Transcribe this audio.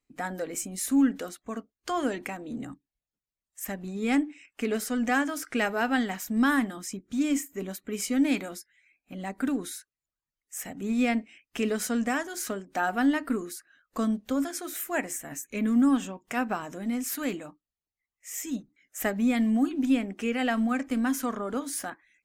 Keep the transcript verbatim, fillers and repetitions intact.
dándoles insultos por todo el camino. Sabían que los soldados clavaban las manos y pies de los prisioneros en la cruz. Sabían que los soldados soltaban la cruz con todas sus fuerzas en un hoyo cavado en el suelo. Sí, sabían muy bien que era la muerte más horrorosa